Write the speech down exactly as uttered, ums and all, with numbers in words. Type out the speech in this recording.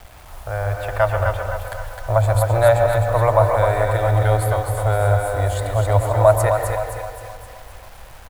Ciekawe. Właśnie wspomniałeś o tych problemach Jagiellonii Białystok, jeśli chodzi o formację.